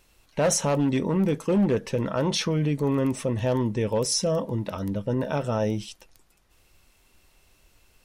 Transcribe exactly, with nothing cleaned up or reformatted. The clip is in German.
Das haben die unbegründeten Anschuldigungen von Herrn De Rossa und anderen erreicht.